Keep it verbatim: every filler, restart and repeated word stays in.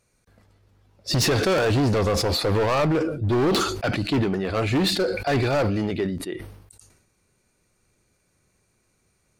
Si certains agissent dans un sens favorable, d'autres, appliqués de manière injuste, aggravent l'inégalité.